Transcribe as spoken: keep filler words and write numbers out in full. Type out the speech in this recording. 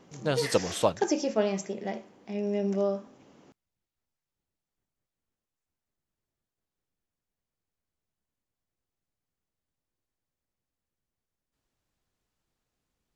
那是怎么算 ？Cause you keep falling asleep. Like I remember.